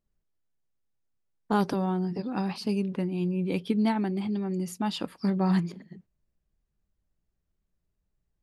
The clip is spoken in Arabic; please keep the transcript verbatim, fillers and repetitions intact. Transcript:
اه طبعا هتبقى وحشة جدا، يعني دي اكيد نعمة ان احنا ما بنسمعش افكار بعض.